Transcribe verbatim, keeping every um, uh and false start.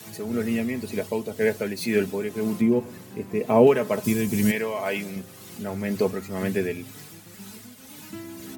según los lineamientos y las pautas que había establecido el Poder Ejecutivo, este, ahora a partir del primero hay un, un aumento aproximadamente del